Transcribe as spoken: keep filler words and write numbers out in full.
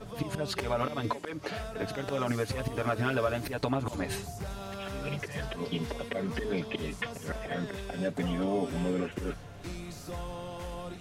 Cifras que valoraba en COPE el experto de la Universidad Internacional de Valencia, Tomás Gómez. Un incremento importante en el que España ha tenido uno de los